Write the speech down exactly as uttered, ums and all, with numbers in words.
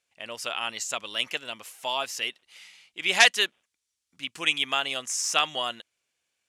and also Anya Sabalenka, the number five seed. If you had to be putting your money on someone